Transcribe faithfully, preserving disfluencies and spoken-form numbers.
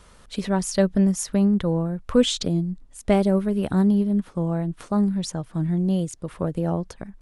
She thrust open the swing door, pushed in, sped over the uneven floor, and flung herself on her knees before the altar.